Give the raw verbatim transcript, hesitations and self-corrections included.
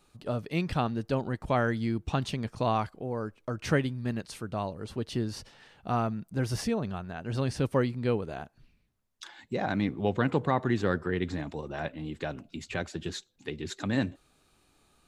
of income that don't require you punching a clock or or trading minutes for dollars, which is um, there's a ceiling on that. There's only so far you can go with that. Yeah, I mean, well, rental properties are a great example of that, and you've got these checks that just they just come in.